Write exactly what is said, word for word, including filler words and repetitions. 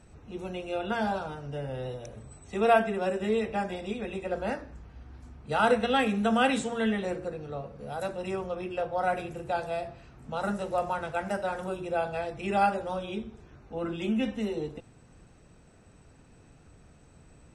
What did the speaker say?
இப்போ நீங்க எல்லாம் அந்த சிவராத்திரி வருது எட்டாம் தேதி வெள்ளிக்கிழமை, யாருக்கெல்லாம் இந்த மாதிரி சூழ்நிலையில இருக்கிறீங்களோ, யாரோ பெரியவங்க வீட்டில் போராடிக்கிட்டு இருக்காங்க, மறந்து கோமான கண்டத்தை அனுபவிக்கிறாங்க, தீராத நோய், ஒரு லிங்கத்து